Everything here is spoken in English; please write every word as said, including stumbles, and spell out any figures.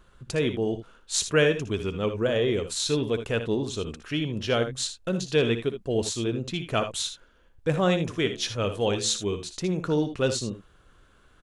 table spread with an array of silver kettles and cream jugs and delicate porcelain teacups, behind which her voice would tinkle pleasant.